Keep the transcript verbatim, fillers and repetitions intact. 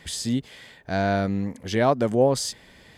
aussi. Euh, j'ai hâte de voir si